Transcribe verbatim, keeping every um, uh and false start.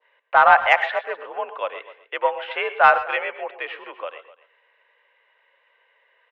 তারা একসাথে ভ্রমণ করে এবং সে তার প্রেমে পড়তে শুরু করে।